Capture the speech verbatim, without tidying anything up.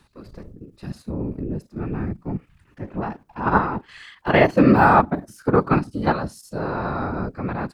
spousta času investovaná jako takhle. A, ale já jsem a, pak shodou okolností dělala s uh, kamarádkou